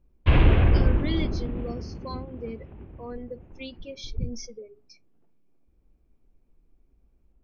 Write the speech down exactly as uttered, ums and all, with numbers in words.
Her religion was founded on the freakish incident.